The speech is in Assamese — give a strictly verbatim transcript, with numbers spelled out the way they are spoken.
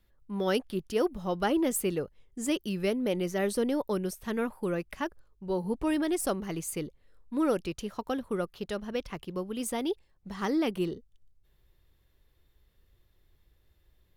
মই কেতিয়াও ভবাই নাছিলো যে ইভেণ্ট মেনেজাৰজনেও অনুষ্ঠানৰ সুৰক্ষাক বহু পৰিমাণে চম্ভালিছিল। মোৰ অতিথিসকল সুৰক্ষিতভাৱে থাকিব বুলি জানি ভাল লাগিল।